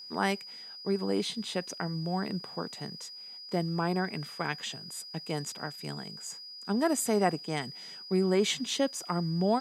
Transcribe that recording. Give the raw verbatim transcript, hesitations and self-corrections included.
like relationships are more important than minor infractions against our feelings. I'm going to say that again. Relationships are more